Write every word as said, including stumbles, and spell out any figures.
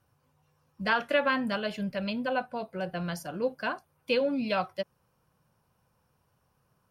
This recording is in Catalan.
D'altra banda, l'Ajuntament de la Pobla de Massaluca té un lloc de